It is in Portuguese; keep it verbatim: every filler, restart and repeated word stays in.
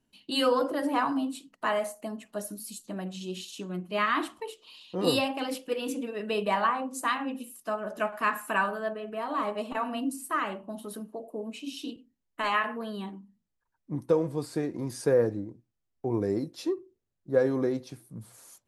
E outras realmente parece ter um tipo assim, um sistema digestivo, entre aspas, e Hum, é aquela experiência de Baby Alive, sabe? De to- trocar a fralda da Baby Alive. E realmente sai, como se fosse um cocô, um xixi. Sai a aguinha. então você insere o leite, e aí o leite f-